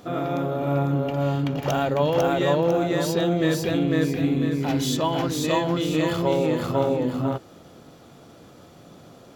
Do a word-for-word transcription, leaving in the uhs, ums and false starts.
برای موسم بی احسان نمیخواهم.